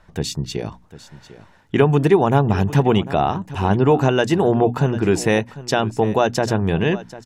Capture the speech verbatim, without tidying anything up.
뜻인지요. 이런 분들이 워낙 많다 보니까 반으로 갈라진 오목한 그릇에 짬뽕과 짜장면을